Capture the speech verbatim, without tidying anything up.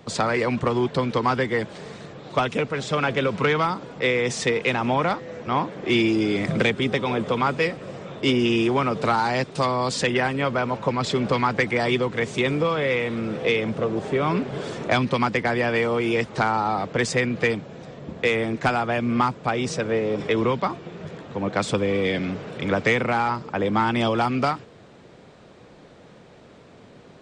Sabéis, es un producto, un tomate que cualquier persona que lo prueba eh, se enamora, ¿no? Y repite con el tomate. Y bueno, tras estos seis años vemos cómo ha sido un tomate que ha ido creciendo en, en producción. Es un tomate que a día de hoy está presente en cada vez más países de Europa, como el caso de Inglaterra, Alemania, Holanda.